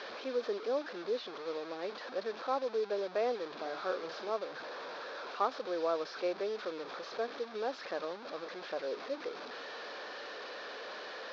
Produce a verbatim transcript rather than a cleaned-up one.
He was an ill-conditioned little mite that had probably been abandoned by a heartless mother, possibly while escaping from the prospective mess kettle of a Confederate hippie.